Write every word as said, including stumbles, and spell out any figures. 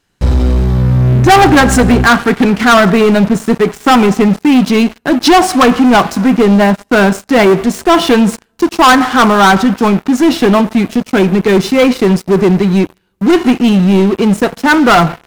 Delegates at the African, Caribbean and Pacific Summit in Fiji are just waking up to begin their first day of discussions to try and hammer out a joint position on future trade negotiations within the U- with the E U in September.